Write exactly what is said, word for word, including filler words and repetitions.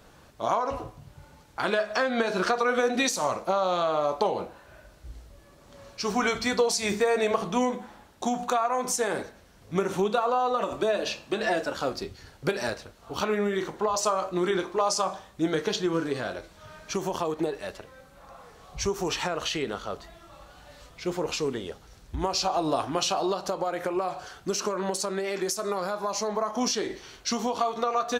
عرض على ان متر ثمانين عرض آه طول. شوفوا لو بتي دوسي ثاني مخدوم كوب خمسة وأربعين مرفوض على الارض باش بالاتر خوتي بالاتر. وخلوني نوري لك بلاصه نوري لك بلاصه اللي ما كاش اللي يوريها لك. شوفوا خوتنا الاتر، شوفوا شحال خشينه خوتي، شوفوا الخشوليه ما شاء الله ما شاء الله تبارك الله. نشكر المصنعين اللي صنعوا هذا لا شومبرا كوشي. شوفوا خوتنا لا